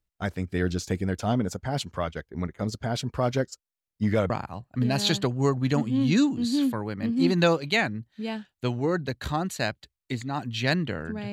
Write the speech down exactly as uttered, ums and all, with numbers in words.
I think they are just taking their time, and it's a passion project. And when it comes to passion projects, you got to trial. I mean, yeah. that's just a word we don't mm-hmm. use mm-hmm. for women, mm-hmm. even though, again, yeah. the word, the concept is not gendered. Right.